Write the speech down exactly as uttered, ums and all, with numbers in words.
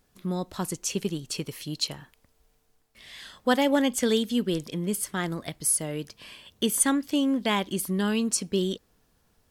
more positivity to the future. What I wanted to leave you with in this final episode is something that is known to be